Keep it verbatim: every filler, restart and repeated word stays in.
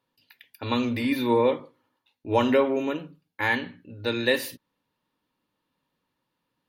Among these were "Wonder Woman" and "The Les